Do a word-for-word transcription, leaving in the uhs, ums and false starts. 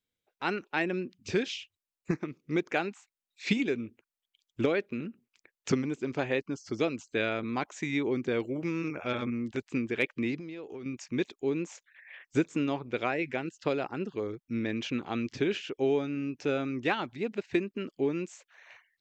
an einem Tisch mit ganz vielen Leuten, zumindest im Verhältnis zu sonst. Der Maxi und der Ruben ähm, sitzen direkt neben mir und mit uns sitzen noch drei ganz tolle andere Menschen am Tisch. Und ähm, ja, wir befinden uns